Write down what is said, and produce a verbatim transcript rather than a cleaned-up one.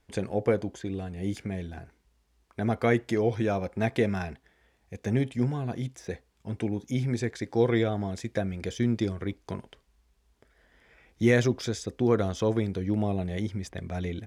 sen opetuksillaan ja ihmeillään. Nämä kaikki ohjaavat näkemään, että nyt Jumala itse on tullut ihmiseksi korjaamaan sitä, minkä synti on rikkonut. Jeesuksessa tuodaan sovinto Jumalan ja ihmisten välille.